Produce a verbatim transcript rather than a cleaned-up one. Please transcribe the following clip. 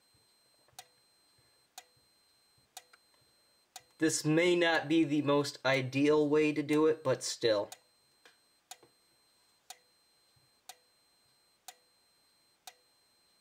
This may not be the most ideal way to do it, but still.